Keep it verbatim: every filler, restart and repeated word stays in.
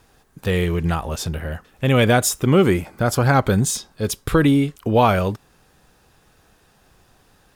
they would not listen to her. Anyway, that's the movie. That's what happens. It's pretty wild.